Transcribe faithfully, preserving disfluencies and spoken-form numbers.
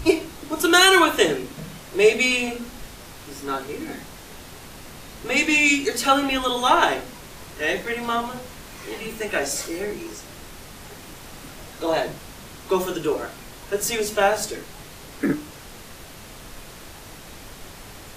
What's the matter with him? Maybe he's not here. Maybe you're telling me a little lie. Hey, pretty mama? Maybe you think I scare easy. Go ahead. Go for the door. Let's see who's faster.